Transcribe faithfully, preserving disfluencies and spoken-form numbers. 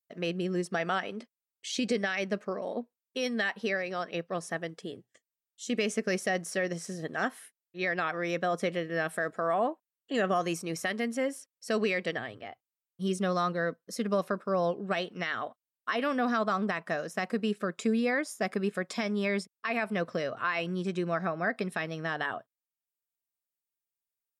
that made me lose my mind. She denied the parole in that hearing on April seventeenth. She basically said, sir, this is enough. You're not rehabilitated enough for parole. You have all these new sentences, so we are denying it. He's no longer suitable for parole right now. I don't know how long that goes. That could be for two years. That could be for ten years. I have no clue. I need to do more homework in finding that out.